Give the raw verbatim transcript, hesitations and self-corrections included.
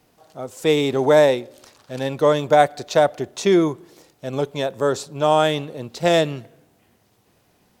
uh, fade away. And then going back to chapter two and looking at verse nine and ten,